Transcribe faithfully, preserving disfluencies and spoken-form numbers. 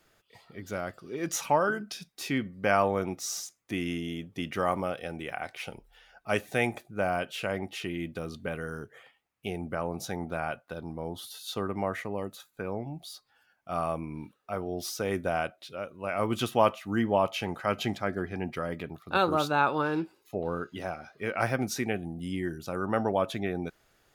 Exactly. It's hard to balance the the drama and the action. I think that Shang-Chi does better in balancing that than most sort of martial arts films. Um, I will say that uh, like I was just watch rewatching Crouching Tiger, Hidden Dragon for the I first love that one. For yeah, it, I haven't seen it in years. I remember watching it in the